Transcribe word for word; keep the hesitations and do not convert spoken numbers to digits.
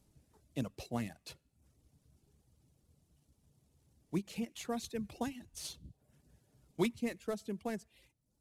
in a plant. We can't trust in plants. We can't trust in plants.